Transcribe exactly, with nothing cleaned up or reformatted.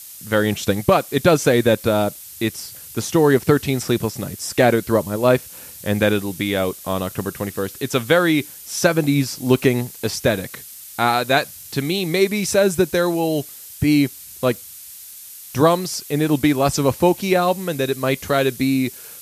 very interesting. But it does say that uh, it's the story of thirteen sleepless nights scattered throughout my life, and that it'll be out on October twenty-first. It's a very seventies-looking aesthetic. Uh, that, to me, maybe says that there will be, like, drums, and it'll be less of a folky album, and that it might try to be